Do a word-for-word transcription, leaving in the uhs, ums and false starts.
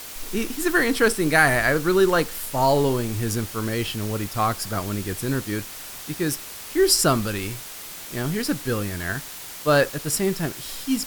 he, he's a very interesting guy. I really like following his information and what he talks about when he gets interviewed, because here's somebody, you know, here's a billionaire, but at the same time, he's